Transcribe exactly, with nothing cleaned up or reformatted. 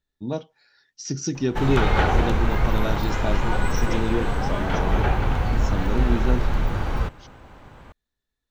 Bunlar sık sık yapılıyor yani. Burada buna para vereceğiz tarzında düşünceleri yok insanların. İnsanların bu yüzden